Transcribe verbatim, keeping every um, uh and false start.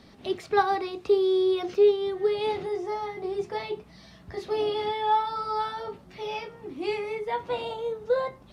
Exploded T N T with the sun is great, cause we all love him, he's our favorite.